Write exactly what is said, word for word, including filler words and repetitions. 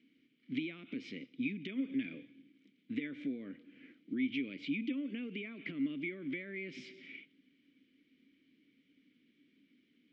the opposite. You don't know. Therefore, rejoice. You don't know the outcome of your various